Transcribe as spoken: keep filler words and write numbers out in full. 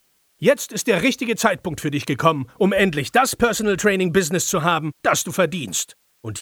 Jetzt ist der richtige Zeitpunkt für dich gekommen, um endlich das Personal Training Business zu haben, das du verdienst. Und